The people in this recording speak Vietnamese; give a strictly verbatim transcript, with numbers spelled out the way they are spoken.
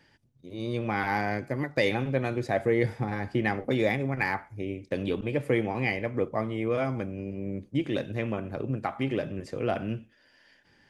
Nhưng mà cái mắc tiền lắm cho nên tôi xài free. Mà khi nào mà có dự án tôi mới nạp, thì tận dụng mấy cái free mỗi ngày nó được bao nhiêu á, mình viết lệnh theo mình thử, mình tập viết lệnh, mình sửa lệnh.